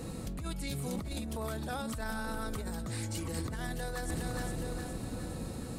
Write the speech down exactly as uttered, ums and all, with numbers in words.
Beautiful people love Zambia. She the land of the